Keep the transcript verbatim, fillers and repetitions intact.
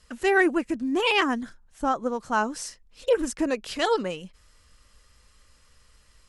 A very wicked man, thought Little Klaus. He was gonna kill me.